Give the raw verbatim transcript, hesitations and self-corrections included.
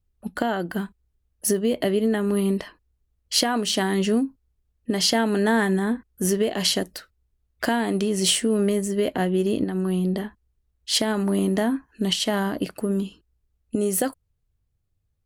mukaaga zibe abiri na mwenda, sha mushanju na sha munaana zibe ashatu kandi zishuume zibe abiri na mwenda, sha mwenda na sha ikumi. Niza